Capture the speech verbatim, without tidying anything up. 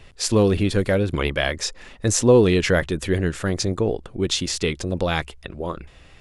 Slowly he took out his money bags, and slowly attracted three hundred francs in gold, which he staked on the black and won.